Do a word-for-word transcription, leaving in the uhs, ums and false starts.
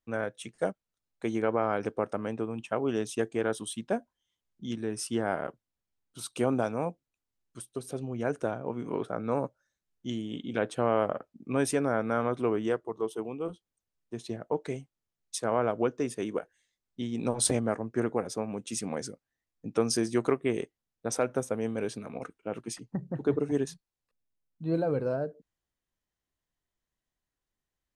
una chica que llegaba al departamento de un chavo y le decía que era su cita y le decía, pues, ¿qué onda, no? Pues tú estás muy alta, obvio, o sea, no. Y, y la chava no decía nada, nada más lo veía por dos segundos, decía, ok, se daba la vuelta y se iba. Y no sé, me rompió el corazón muchísimo eso. Entonces yo creo que las altas también merecen amor, claro que sí. ¿Tú qué prefieres? Yo la verdad,